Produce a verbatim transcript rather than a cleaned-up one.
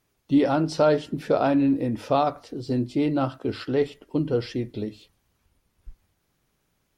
Die Anzeichen für einen Infarkt sind je nach Geschlecht unterschiedlich.